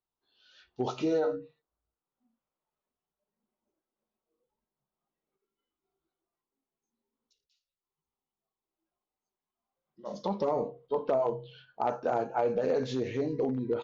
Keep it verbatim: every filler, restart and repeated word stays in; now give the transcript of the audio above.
Porque não, total, total. A, a, a ideia de renda universal